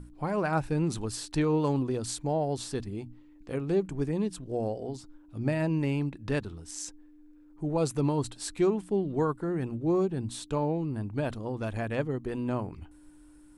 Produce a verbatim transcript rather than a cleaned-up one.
While Athens was still only a small city, there lived within its walls a man named Daedalus, who was the most skillful worker in wood and stone and metal that had ever been known.